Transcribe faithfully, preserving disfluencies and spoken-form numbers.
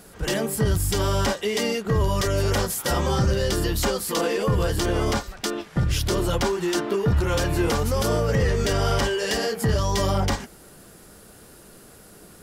Принцесса и горы, Растаман везде все свое возьмет, что забудет, украдет. Но время летело,